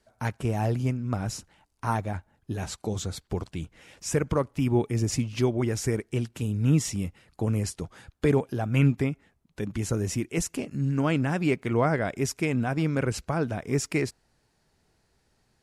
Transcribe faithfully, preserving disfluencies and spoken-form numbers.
a que alguien más haga las cosas por ti. Ser proactivo es decir, yo voy a ser el que inicie con esto, pero la mente te empieza a decir, es que no hay nadie que lo haga, es que nadie me respalda, es que